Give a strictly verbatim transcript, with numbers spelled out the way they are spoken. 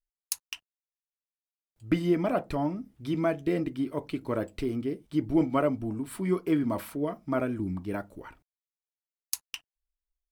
Biye maratong' gi ma dendgi okiko ratenge gi buomb marambulu fuyo ewi mafua maralum gi rakwar.